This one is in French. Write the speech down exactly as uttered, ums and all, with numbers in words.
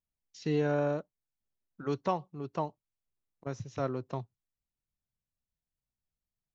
C'est euh, l'OTAN, l'OTAN. Ouais, c'est ça, l'OTAN.